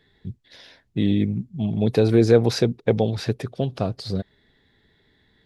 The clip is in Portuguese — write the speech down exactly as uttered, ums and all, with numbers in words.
E muitas vezes é você é bom você ter contatos, né?